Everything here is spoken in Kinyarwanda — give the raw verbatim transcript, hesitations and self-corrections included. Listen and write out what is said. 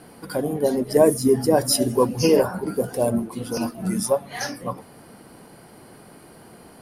akarengane byagiye byakirwa guhera kuri gatanu ku ijana kugeza makumyabiri